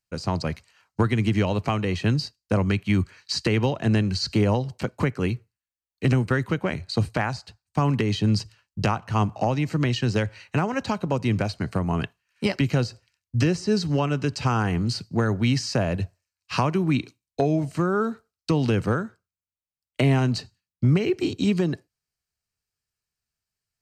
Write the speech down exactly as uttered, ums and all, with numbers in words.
it sounds like. We're going to give you all the foundations that'll make you stable and then scale quickly in a very quick way. So fast foundations dot com. All the information is there. And I want to talk about the investment for a moment. Yep. Because this is one of the times where we said, how do we over deliver and maybe even